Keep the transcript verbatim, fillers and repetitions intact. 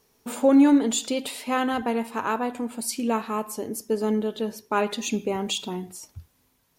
Euphonium entsteht ferner bei der Verarbeitung fossiler Harze, insbesondere des baltischen Bernsteins.